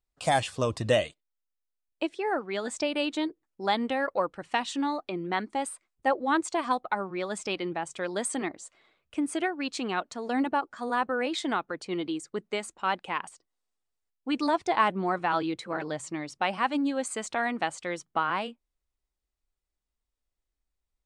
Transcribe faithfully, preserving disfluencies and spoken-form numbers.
cash flow today. If you're a real estate agent, lender, or professional in Memphis that wants to help our real estate investor listeners, consider reaching out to learn about collaboration opportunities with this podcast. We'd love to add more value to our listeners by having you assist our investors buy,